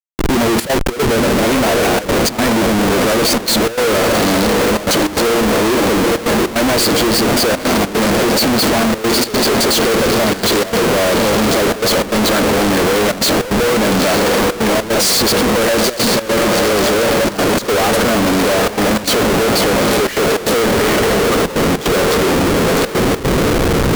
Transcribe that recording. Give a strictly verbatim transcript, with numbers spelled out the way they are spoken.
you know, we felt good about it. I mean, at the time, even regardless of the score, my message is that uh, you know, the team's found ways to, to, to score the points. So, uh, things like this, when things aren't going your way on the scoreboard, and uh, you know, let's just keep our heads up and let it go. Let's go after them, and uh, you know, certainly good, certainly for sure.